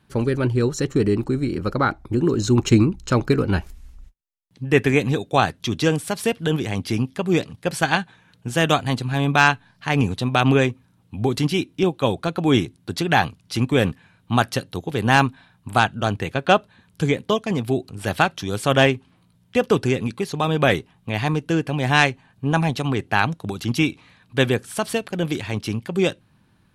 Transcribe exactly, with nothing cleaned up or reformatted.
Phóng viên Văn Hiếu sẽ chuyển đến quý vị và các bạn những nội dung chính trong kết luận này. Để thực hiện hiệu quả chủ trương sắp xếp đơn vị hành chính cấp huyện, cấp xã giai đoạn hai nghìn không trăm hai mươi ba đến hai nghìn không trăm ba mươi, Bộ Chính trị yêu cầu các cấp ủy, tổ chức đảng, chính quyền, Mặt trận Tổ quốc Việt Nam và đoàn thể các cấp thực hiện tốt các nhiệm vụ, giải pháp chủ yếu sau đây. Tiếp tục thực hiện nghị quyết số ba mươi bảy ngày hai mươi tư tháng mười hai năm hai nghìn không trăm mười tám của Bộ Chính trị về việc sắp xếp các đơn vị hành chính cấp huyện.